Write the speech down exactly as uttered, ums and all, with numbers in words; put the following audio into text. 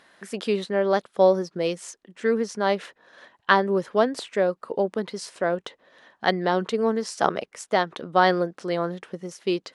executioner let fall his mace, drew his knife, and with one stroke opened his throat, and mounting on his stomach, stamped violently on it with his feet.